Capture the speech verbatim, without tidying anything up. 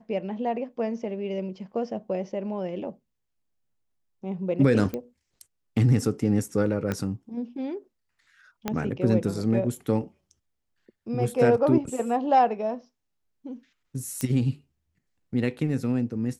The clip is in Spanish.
piernas largas pueden servir de muchas cosas, puede ser modelo, es un Bueno, beneficio. en eso tienes toda la razón. Ujú. Así Vale, que pues bueno, me entonces me quedo, gustó me quedo gustar con mis tus... piernas largas. Sí, mira que en ese momento me